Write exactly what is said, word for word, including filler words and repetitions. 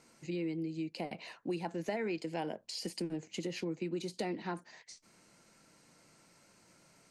review in the U K. We have a very developed system of judicial review. We just don't have